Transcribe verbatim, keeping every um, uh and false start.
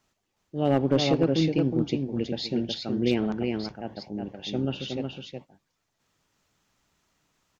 L'elaboració de continguts i publicacions que amplien la capacitat de comunicació amb la societat.